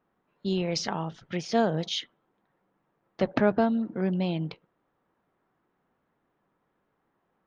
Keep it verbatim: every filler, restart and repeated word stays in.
years of research, the problem remained.